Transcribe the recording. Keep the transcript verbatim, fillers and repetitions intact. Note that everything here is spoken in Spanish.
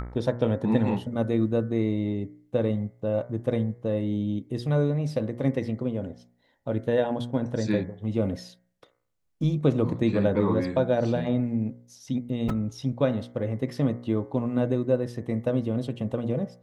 Entonces actualmente tenemos Ujú. una deuda de treinta de treinta y es una deuda inicial de treinta y cinco millones. Ahorita ya vamos como en treinta y Sí, dos millones. Y pues lo que te ok, digo, la pero deuda es bien, pagarla sí. en, ci- en cinco años. Pero hay gente que se metió con una deuda de setenta millones, ochenta millones